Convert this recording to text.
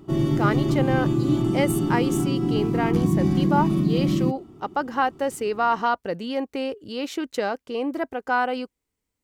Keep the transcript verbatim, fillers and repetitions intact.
कानिचन ई.एस्.ऐ.सी.केन्द्राणि सन्ति वा येषु अपघात सेवाः प्रदीयन्ते, येषु च केन्द्रप्रकारयुक्ताः